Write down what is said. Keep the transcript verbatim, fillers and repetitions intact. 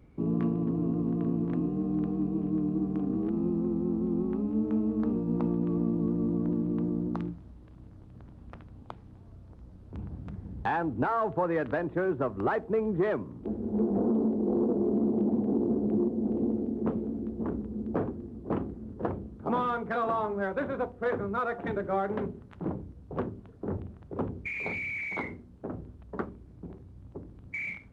And now for the adventures of Lightning Jim. Come on, get along there. This is a prison, not a kindergarten.